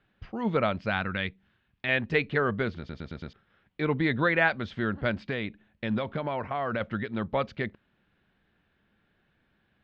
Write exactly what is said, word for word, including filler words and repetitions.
prove it on Saturday, and take care of business. It'll be a great atmosphere in Penn State, and they'll come out hard after getting their butts kicked